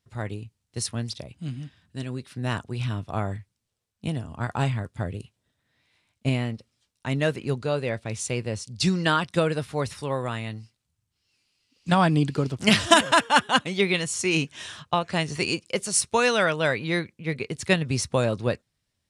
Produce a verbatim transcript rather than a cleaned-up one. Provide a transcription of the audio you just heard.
party this Wednesday. Mm-hmm. And then a week from that, we have our, you know, our iHeart party. And I know that you'll go there if I say this. Do not go to the fourth floor, Ryan. No, I need to go to the fourth floor. You're going to see all kinds of things. It's a spoiler alert. You're, you're, it's going to be spoiled what